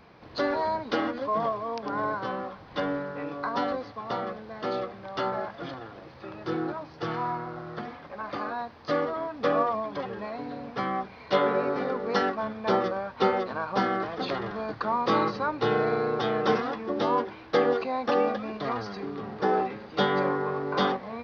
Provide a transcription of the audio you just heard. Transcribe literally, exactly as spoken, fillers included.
chatting for a while, and I just wanna let you know that the feeling don't stop, and I had to know your name, leave you with my number, and I hope that you will call me someday. And if you won't, you can give me yours too.